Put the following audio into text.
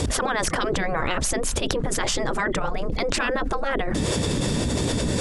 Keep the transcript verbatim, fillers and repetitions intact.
Someone has come during our absence, taking possession of our dwelling and trodden up the ladder.